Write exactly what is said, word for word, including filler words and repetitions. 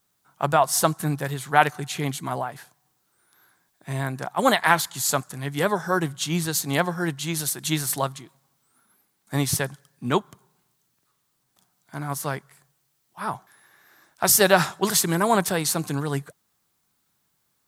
about something that has radically changed my life. And I want to ask you something. Have you ever heard of Jesus, and you ever heard of Jesus, that Jesus loved you? And he said, nope. And I was like, wow. I said, uh, well, listen, man, I want to tell you something really.